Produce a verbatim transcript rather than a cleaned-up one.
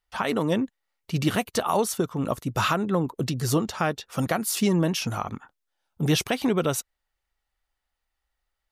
Entscheidungen, die direkte Auswirkungen auf die Behandlung und die Gesundheit von ganz vielen Menschen haben. Und wir sprechen über das